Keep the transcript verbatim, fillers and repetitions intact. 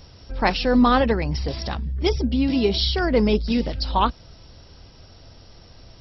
pressure monitoring system. This beauty is sure to make you the talk